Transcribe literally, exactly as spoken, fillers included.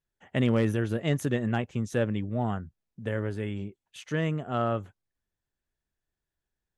anyways, there's an incident in nineteen seventy-one. There was a string of